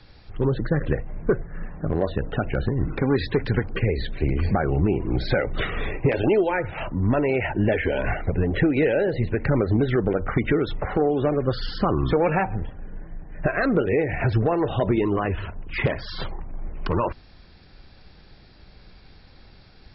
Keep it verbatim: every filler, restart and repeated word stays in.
Almost exactly. Haven't lost your touch, I see. Can we stick to the case, please? By all means. So, he has a new wife, money, leisure. But within two years, he's become as miserable a creature as crawls under the sun. So what happened? Now, Amberley has one hobby in life, chess. Well, not